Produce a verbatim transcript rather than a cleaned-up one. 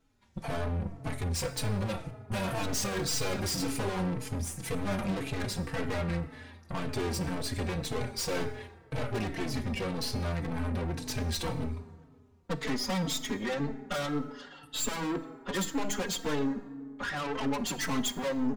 um, back in September, uh, and so it's, uh, this is a follow-on from, from that, and looking at some programming ideas and how to get into it. So uh, really pleased you can join us, and now I'm going to hand over to Tim Stockman. Okay, thanks Julian. Um, so I just want to explain how I want to try to run